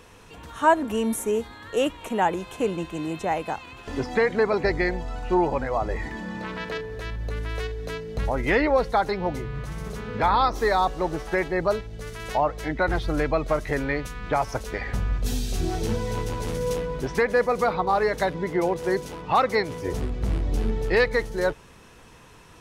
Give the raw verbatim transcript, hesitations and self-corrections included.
हर game से एक खिलाड़ी खेलने के लिए जाएगा। स्टेट लेवल के गेम शुरू होने वाले हैं और यही वो स्टार्टिंग होगी जहां से आप लोग स्टेट लेवल और इंटरनेशनल लेवल पर खेलने जा सकते हैं। स्टेट लेवल पर हमारी एकेडमी की ओर से हर गेम से एक एक प्लेयर